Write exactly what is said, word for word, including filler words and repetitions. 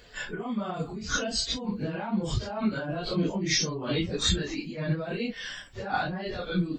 რომ გითხრათ თუ რა მოხდა, რატომ იყო მნიშვნელოვანი თექვსმეტი იანვარი და რა ეტაპები